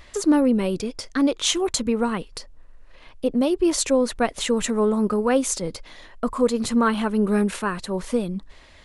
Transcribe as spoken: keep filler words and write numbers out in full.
Missus Murray made it, and it's sure to be right. It may be a straw's breadth shorter or longer waisted, according to my having grown fat or thin,